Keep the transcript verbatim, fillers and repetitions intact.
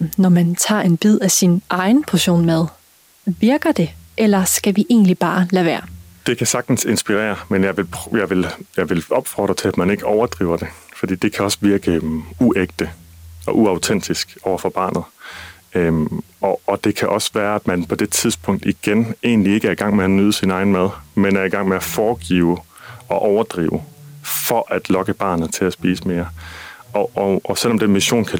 når man tager en bid af sin egen portion mad? Virker det, eller skal vi egentlig bare lade være? Det kan sagtens inspirere, men jeg vil, jeg vil, jeg vil opfordre til, at man ikke overdriver det, fordi det kan også virke uægte og uautentisk over for barnet. Øhm, og, og det kan også være, at man på det tidspunkt igen egentlig ikke er i gang med at nyde sin egen mad, men er i gang med at foregive og overdrive for at lokke barnet til at spise mere. Og, og, og selvom den mission kan